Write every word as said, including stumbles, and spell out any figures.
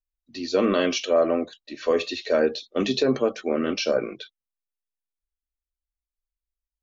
die Sonneneinstrahlung, die Feuchtigkeit und die Temperaturen entscheidend.